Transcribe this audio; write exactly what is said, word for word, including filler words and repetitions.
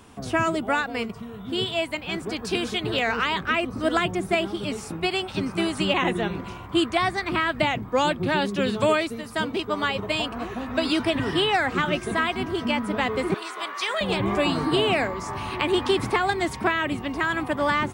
Charlie Brotman, he is an institution here. I, I would like to say he is spitting enthusiasm. He doesn't have that broadcaster's voice that some people might think, but you can hear how excited he gets about this. And he's been doing it for years, and he keeps telling this crowd, he's been telling them for the last